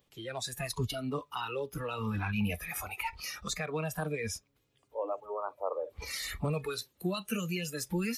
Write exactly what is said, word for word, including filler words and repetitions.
que ya nos está escuchando al otro lado de la línea telefónica. Óscar, buenas tardes. Hola, muy buenas tardes. Bueno, pues cuatro días después